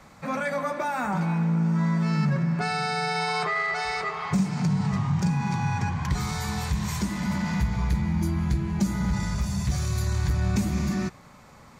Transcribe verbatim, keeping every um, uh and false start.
Prego compa.